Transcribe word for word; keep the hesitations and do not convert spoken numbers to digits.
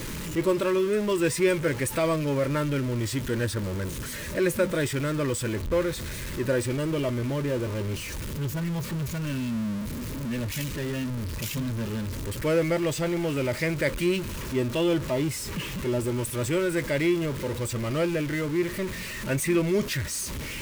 y contra los mismos de siempre que estaban gobernando el municipio en ese momento. Él está traicionando a los electores y traicionando la memoria de Remigio. ¿Los ánimos cómo están en, de la gente allá en Cajones de Herrera? Pues pueden ver los ánimos de la gente aquí y en todo el país, que las demostraciones de cariño por José Manuel del Río Virgen han sido muchas